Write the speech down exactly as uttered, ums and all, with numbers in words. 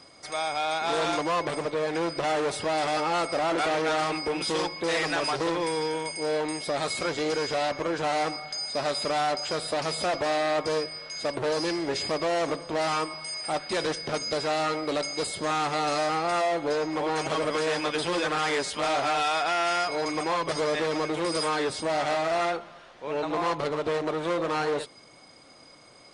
स्वाहा ओम नमो भगवते अनिरुद्धाय स्वाहा करालिकायां पुंसूक्तेन मधु ओम सहस्रशीर्षा पुरुषः सहस्राक्षः सहस्रपात् स भूमिं विश्वतो भूत्वा अत्यधिष्ठद्दशाङ्गुलग् स्वाहा ओम नमो भगवते मधुसूदनाय स्वाहा ओम नमो भगवते मधुसूदनाय स्वाहा ओम नमो भगवते मधुसूदनाय